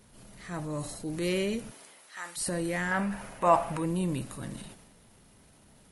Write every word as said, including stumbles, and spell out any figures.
هوا خوبه، همسایم باغبونی میکنه.